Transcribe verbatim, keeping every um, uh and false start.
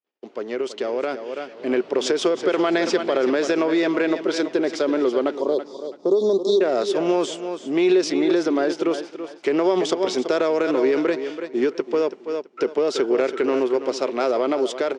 Compañeros que ahora en el proceso de permanencia para el mes de noviembre no presenten examen, los van a correr. Pero es mentira, somos miles y miles de maestros que no vamos a presentar ahora en noviembre y yo te puedo, te puedo asegurar que no nos va a pasar nada. Van a buscar